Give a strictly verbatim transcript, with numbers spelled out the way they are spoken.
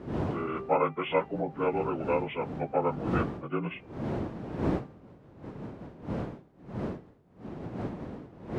eh, para empezar como empleado regular, o sea, no pagan muy bien, ¿me entiendes?